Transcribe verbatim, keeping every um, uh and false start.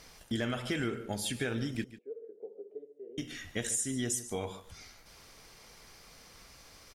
Il a marqué le en Super League turque contre Kayseri Erciyesspor.